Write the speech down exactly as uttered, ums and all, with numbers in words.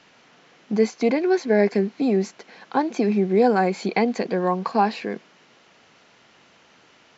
the student was very confused until he realised he entered the wrong classroom